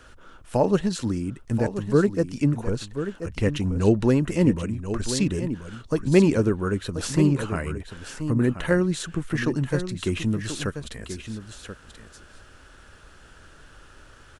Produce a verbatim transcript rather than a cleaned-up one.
followed his lead, and that the verdict at the inquest, attaching no blame to anybody, proceeded, like many other verdicts of the same kind, from an entirely superficial investigation of the circumstances.